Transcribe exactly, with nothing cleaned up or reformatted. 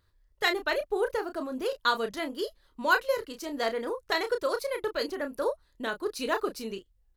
తన పని పూర్తవకముందే ఆ వడ్రంగి మాడ్యులర్ కిచెన్ ధరను తనకు తోచినట్టు పెంచడంతో నాకు చిరాకొచ్చింది.